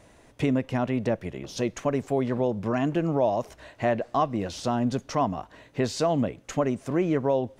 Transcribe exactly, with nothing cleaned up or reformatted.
Pima County deputies say twenty-four-year-old Brandon Roth had obvious signs of trauma. His cellmate, twenty-three-year-old